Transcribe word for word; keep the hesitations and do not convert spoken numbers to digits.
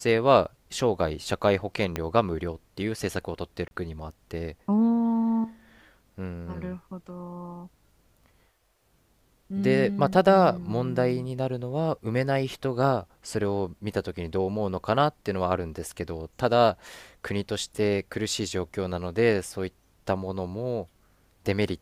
税は生涯社会保険料が無料っていう政策を取ってる国もあって、おー、うなるん。ほど。うーで、まあ、ただ問ん。題になるのは埋めない人がそれを見た時にどう思うのかなっていうのはあるんですけど、ただ国として苦しい状況なのでそういったものもデメリッ